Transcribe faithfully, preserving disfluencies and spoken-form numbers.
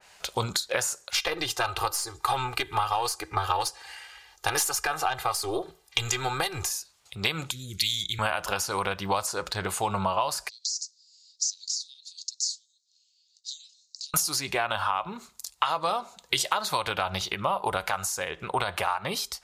und es ständig dann trotzdem, komm, gib mal raus, gib mal raus, dann ist das ganz einfach so, in dem Moment, in dem du die E-Mail-Adresse oder die WhatsApp-Telefonnummer rausgibst, sagst du einfach dazu, hier kannst du sie gerne haben, aber ich antworte da nicht immer oder ganz selten oder gar nicht.